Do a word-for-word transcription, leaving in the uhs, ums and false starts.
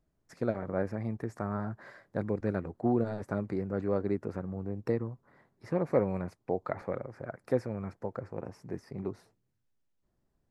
Es que la verdad esa gente estaba ya al borde de la locura, estaban pidiendo ayuda a gritos al mundo entero y solo fueron unas pocas horas, o sea, ¿qué son unas pocas horas de sin luz?